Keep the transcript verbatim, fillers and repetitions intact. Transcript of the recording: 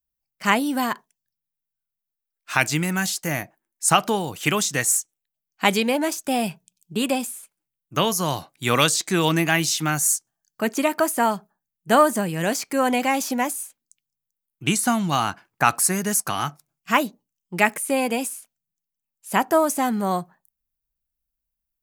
会話。はじめまして、佐藤博です。はじめまして、李です。どうぞよろしくお願いします。こちらこそ、どうぞよろしくお願いします。李さんは学生ですか？はい、学生です。佐藤さんも